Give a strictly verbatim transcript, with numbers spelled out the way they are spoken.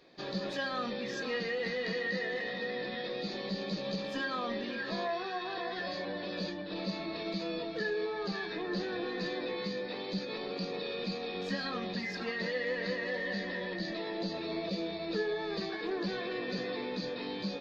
Don't be scared, don't be hard. Don't be scared.